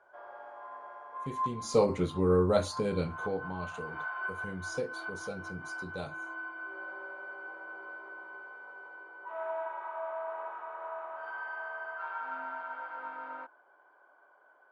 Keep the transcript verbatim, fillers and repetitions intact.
Fifteen soldiers were arrested and court-martialed, of whom six were sentenced to death.